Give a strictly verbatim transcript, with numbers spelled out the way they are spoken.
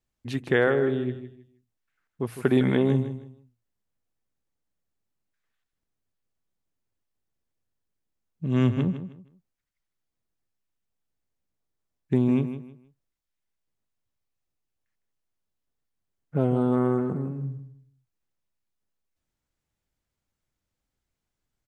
de Carrey, o Freeman. Uhum. Sim. Ah,